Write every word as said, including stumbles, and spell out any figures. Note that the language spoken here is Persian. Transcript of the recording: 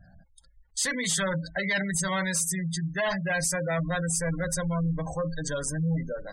چه میشد اگر میتوانستیم که ده درصد اول ثروتمان به خود اجازه نمیدادند؟